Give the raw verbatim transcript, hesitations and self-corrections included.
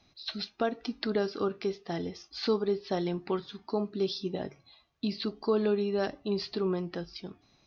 Sus partituras orquestales sobresalen por su complejidad y su colorida instrumentación.